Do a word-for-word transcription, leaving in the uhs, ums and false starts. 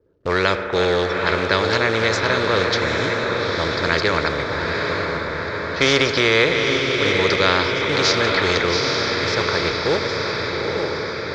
놀랍고 아름다운 하나님의 사랑과 은총이 넘쳐나길 원합니다. 주일이기에 우리 모두가 섬기시는 교회로 해석하겠고